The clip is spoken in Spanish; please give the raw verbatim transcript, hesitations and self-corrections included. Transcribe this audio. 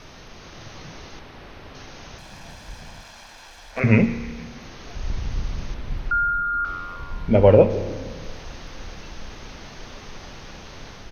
Ujú. ¿De acuerdo?